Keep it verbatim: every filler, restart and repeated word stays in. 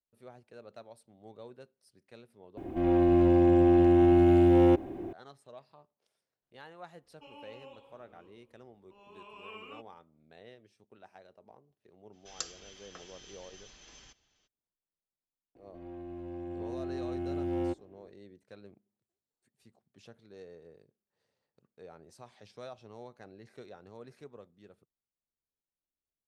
في واحد كده بتابعه اسمه مو جودة بيتكلم في موضوع. انا بصراحة يعني واحد شكله فاهم بتفرج عليه كلامه بيك- بيقنعني نوعا ما، مش في كل حاجة طبعا، في امور معينة زي موضوع الاي اي ده. اه موضوع الاي اي ده انا بحسه ان هو ايه بيتكلم في في- بشكل آه، يعني صح شوية، عشان هو كان ليه خ- يعني هو ليه خبرة كبيرة في